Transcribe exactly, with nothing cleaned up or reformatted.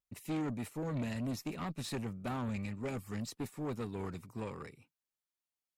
Fear before men is the opposite of bowing in reverence before the Lord of glory.